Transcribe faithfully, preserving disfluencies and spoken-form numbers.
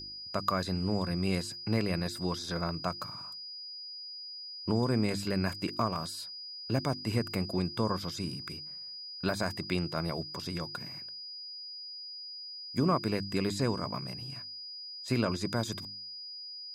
takaisin nuori mies neljännesvuosisadan takaa. Nuori mies lennähti alas, läpätti hetken kuin torsosiipi, läsähti pintaan ja upposi jokeen. Junapiletti oli seuraava menijä. Sillä olisi päässyt